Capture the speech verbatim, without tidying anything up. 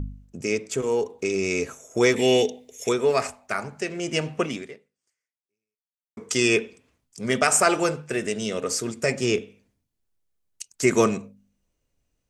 De hecho, eh, juego, juego bastante en mi tiempo libre, porque me pasa algo entretenido. Resulta que, que con,